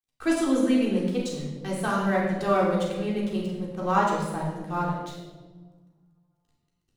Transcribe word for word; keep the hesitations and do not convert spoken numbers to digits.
Crystal was leaving the kitchen. I saw her at the door which communicated with the lodger's side of the cottage.